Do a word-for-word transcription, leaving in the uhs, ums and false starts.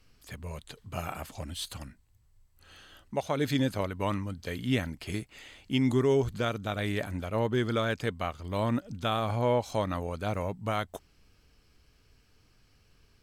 ارتباط با افغانستان. مخالفین طالبان مدعی‌اند که این گروه در دره اندراب ولایت بغلان ده‌ها خانواده را به